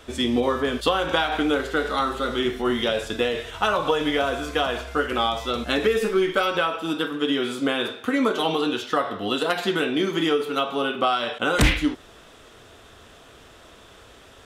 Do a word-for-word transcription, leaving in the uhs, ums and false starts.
see more of him. So I'm back with another Stretch Armstrong video for you guys today. I don't blame you guys, this guy is freaking awesome. And basically we found out through the different videos this man is pretty much almost indestructible. There's actually been a new video that's been uploaded by another YouTuber.